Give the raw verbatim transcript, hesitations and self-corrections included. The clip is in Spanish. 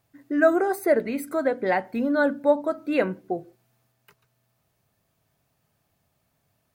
Logró ser disco de platino al poco tiempo.